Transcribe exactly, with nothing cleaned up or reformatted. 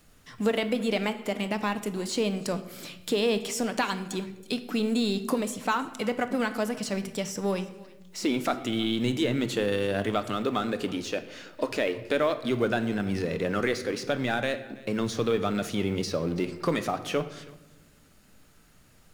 Vorrebbe dire metterne da parte duecento, che, che sono tanti, e quindi come si fa? Ed è proprio una cosa che ci avete chiesto voi. Sì, infatti nei D M c'è arrivata una domanda che dice: ok, però io guadagno una miseria, non riesco a risparmiare e non so dove vanno a finire i miei soldi, come faccio?